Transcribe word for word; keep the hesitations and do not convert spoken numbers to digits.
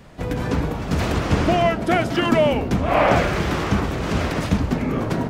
Form test judo!